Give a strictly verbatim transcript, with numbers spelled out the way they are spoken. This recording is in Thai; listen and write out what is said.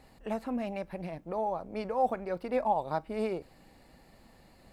แล้วทำไมในแผนกโด้มีโด้คนเดียวที่ได้ออกครับพี่